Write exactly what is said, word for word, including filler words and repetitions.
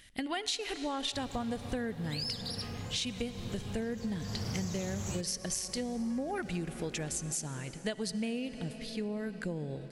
And when she had washed up on the third night, she bit the third nut, and there was a still more beautiful dress inside that was made of pure gold.